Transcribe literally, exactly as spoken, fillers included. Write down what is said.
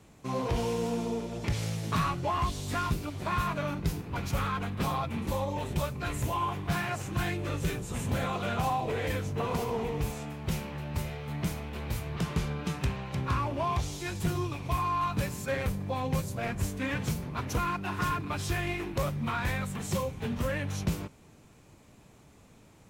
Oh, I walk Doctor Powder, I try to garden close, but that swamp ass lingers, it's a smell that always blows. I walked into the bar, they said, "Boy, what's that stench?" I tried to hide my shame, but my ass was soaked and drenched.